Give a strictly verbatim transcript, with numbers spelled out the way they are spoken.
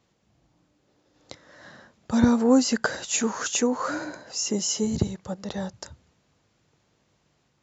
паровозик чух чух все серии подряд